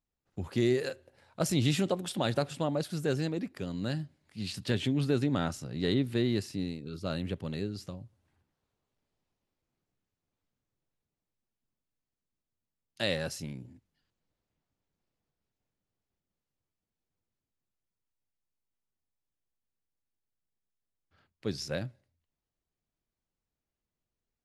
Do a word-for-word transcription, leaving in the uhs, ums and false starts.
Porque, assim, a gente não estava acostumado, a gente estava acostumado mais com os desenhos americanos, né? Que já tinha uns desenhos massa. E aí veio, assim, os animes japoneses e tal. É, assim, pois é.